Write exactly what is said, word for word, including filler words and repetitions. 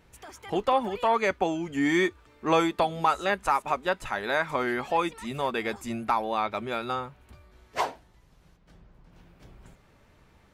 好多好多嘅哺乳類動物咧集合一齊咧去開展我哋嘅戰鬥啊咁樣啦。